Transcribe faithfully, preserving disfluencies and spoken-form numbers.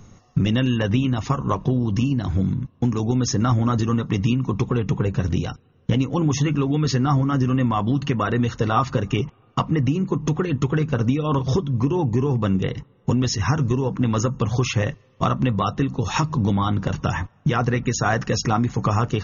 मिनल्लज़ीना फ़र्रक़ू दीनहुम, उन लोगों में से ना होना जिन्होंने अपने दीन को टुकड़े टुकड़े कर दिया, यानी उन मुशरिक लोगों में से ना होना जिन्होंने माबूद के बारे में इख्तिलाफ करके अपने दीन को टुकड़े टुकड़े कर दिया और खुद गिरोह गिरोह बन गए। उनमें से हर गिरोह अपने मजहब पर खुश है और अपने बातिल को हक गुमान करता है। याद रहे कि इस आयत का इस्लामी फुकहा के